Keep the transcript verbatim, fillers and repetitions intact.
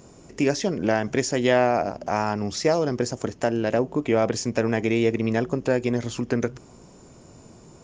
investigación. La empresa ya ha anunciado, la empresa forestal Arauco, que va a presentar una querella criminal contra quienes resulten